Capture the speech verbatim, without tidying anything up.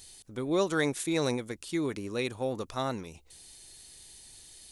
The bewildering feeling of vacuity laid hold upon me.